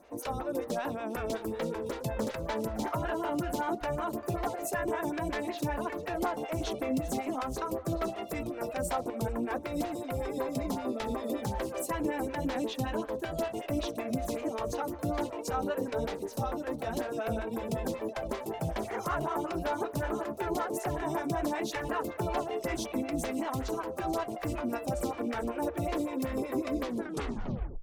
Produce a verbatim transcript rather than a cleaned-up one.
sarı geldi. Aramıza kanattılar, sənə mənə şər attılar, eşqimizi yaşattılar, bir nəfəs adı mən nə bilim. Sənə mənə şər attılar, eşqimizi yaşattılar, çağır məni, çağır gəldi. Aramıza kanattılar, sənə mənə şər attılar, eşqimizi yaşattılar, bir nəfəs adı mən nə bilim.